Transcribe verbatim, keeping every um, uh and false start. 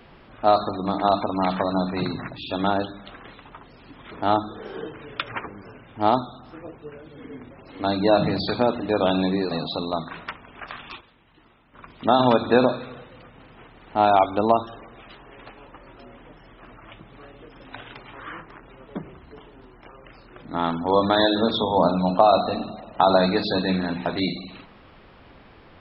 آخر ما آخر ما أخذنا في الشمائل. ها ها ما جاء في صفات درع النبي صلى الله عليه وسلم. ما هو الدرع؟ ها يا عبد الله. نعم، هو ما يلبسه المقاتل على جسد من الحديد.